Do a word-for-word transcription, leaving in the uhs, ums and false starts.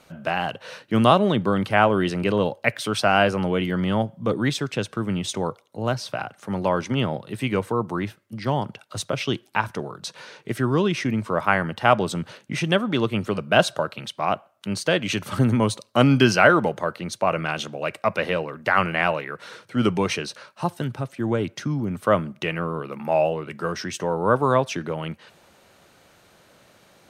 bad. You'll not only burn calories and get a little exercise on the way to your meal, but research has proven you store less fat from a large meal if you go for a brief jaunt, especially afterwards. If you're really shooting for a higher metabolism, you should never be looking for the best parking spot. Instead, you should find the most undesirable parking spot imaginable, like up a hill or down an alley or through the bushes. Huff and puff your way to and from dinner or the mall or the grocery store or wherever else you're going.